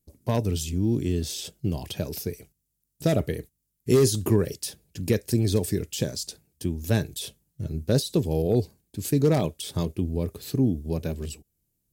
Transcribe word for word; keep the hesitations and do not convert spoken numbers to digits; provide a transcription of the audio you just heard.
bothers you is not healthy. Therapy is great to get things off your chest, to vent, and best of all, to figure out how to work through whatever's